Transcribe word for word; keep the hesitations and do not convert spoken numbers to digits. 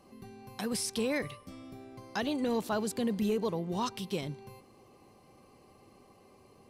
I was scared. I didn't know if I was going to be able to walk again.